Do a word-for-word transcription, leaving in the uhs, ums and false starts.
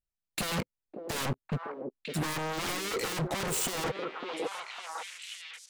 que tiene el cursor